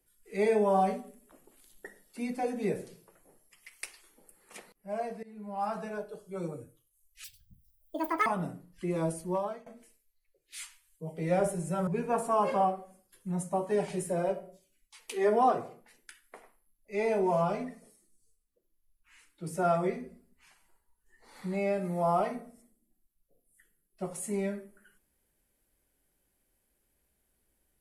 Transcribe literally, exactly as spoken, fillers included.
اي واي تي تكبير. هذه المعادلة تخبرنا إذا استطعنا قياس واي وقياس الزمن ببساطة نستطيع حساب اي واي. اي واي تساوي اثنين واي تقسيم